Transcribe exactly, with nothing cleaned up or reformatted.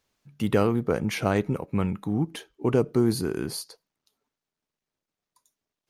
die darüber entscheiden, ob man gut oder böse ist.